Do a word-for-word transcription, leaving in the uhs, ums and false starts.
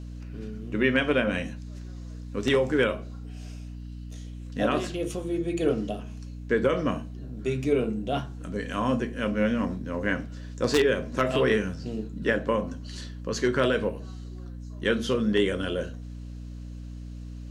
Mm. Du blir med på det med. Och till åker vi då? Ja, det, det får vi begrunda. Bedöma? Begrunda. Ja, det, ja, ja, ja okej. Där ser vi. Tack för er mm. hjälp. Vad ska vi kalla det för? Jönssonligan eller?